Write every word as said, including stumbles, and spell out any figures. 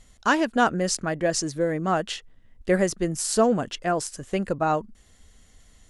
I have not missed my dresses very much. There has been so much else to think about.